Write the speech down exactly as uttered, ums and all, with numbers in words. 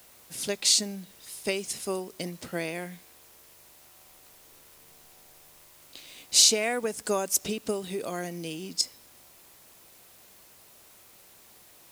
affliction, faithful in prayer. Share with God's people who are in need.